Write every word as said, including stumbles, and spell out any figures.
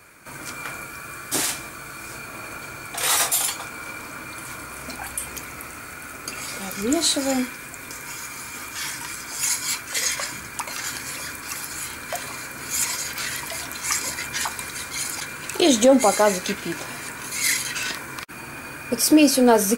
Подмешиваем. И ждем, пока закипит. Вот смесь у нас закипела.